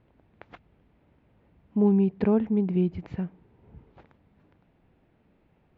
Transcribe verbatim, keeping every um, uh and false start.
мумий тролль медведица